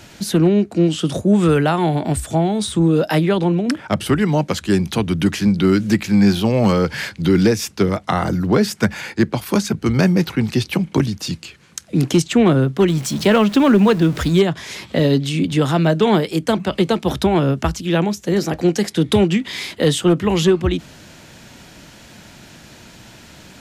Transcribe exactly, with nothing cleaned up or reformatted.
selon qu'on se trouve là en, en France ou ailleurs dans le monde ? Absolument, parce qu'il y a une sorte de, déclin, de déclinaison euh, de l'Est à l'Ouest, et parfois ça peut même être une question politique. Une question euh, politique. Alors justement, le mois de prière euh, du, du Ramadan est, imp- est important, euh, particulièrement cette année, dans un contexte tendu euh, sur le plan géopolitique.